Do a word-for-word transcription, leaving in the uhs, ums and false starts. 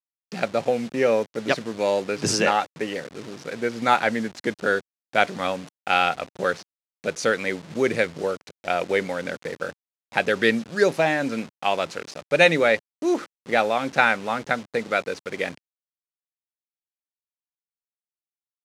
to have the home field for the yep. Super Bowl. This, this is, is not the year. This is this is not. I mean, it's good for Patrick Mahomes, uh, of course, but certainly would have worked uh, way more in their favor had there been real fans and all that sort of stuff. But anyway, whew, we got a long time, long time to think about this. But again,